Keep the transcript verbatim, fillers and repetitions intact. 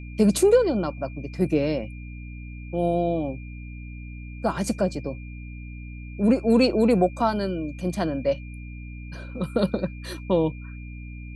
되게 충격이었나 보다. 그게 되게. 어, 그 아직까지도. 우리, 우리, 우리 모카는 괜찮은데. 어,